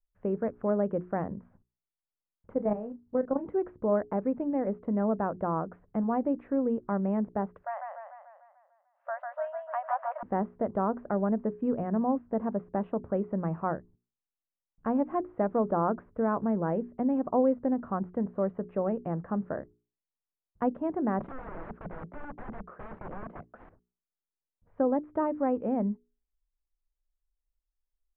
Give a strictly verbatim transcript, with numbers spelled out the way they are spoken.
Favorite four-legged friends. Today, we're going to explore everything there is to know about dogs and why they truly are man's best friends. Firstly, I must confess that dogs are one of the few animals that have a special place in my heart. I have had several dogs throughout my life, and they have always been a constant source of joy and comfort. I can't imagine crazy antics. So let's dive right in.